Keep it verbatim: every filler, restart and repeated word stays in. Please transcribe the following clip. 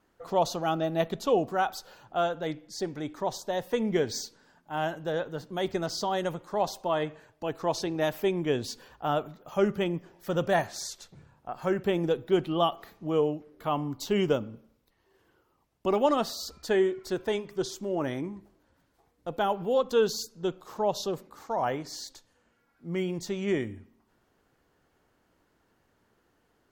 cross around their neck at all. Perhaps uh, they simply cross their fingers, uh, the, the, making a sign of a cross by, by crossing their fingers, uh, hoping for the best, uh, hoping that good luck will come to them. But I want us to, to think this morning about what does the cross of Christ mean to you?